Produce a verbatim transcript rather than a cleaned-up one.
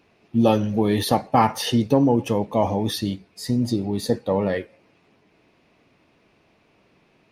輪迴十八次都冇做過好事先至會識到你